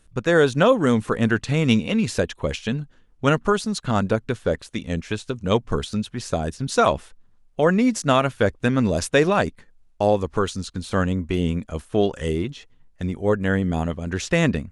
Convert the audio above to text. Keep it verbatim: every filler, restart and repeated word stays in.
But there is no room for entertaining any such question when a person's conduct affects the interest of no persons besides himself, or needs not affect them unless they like, all the persons concerning being of full age and the ordinary amount of understanding.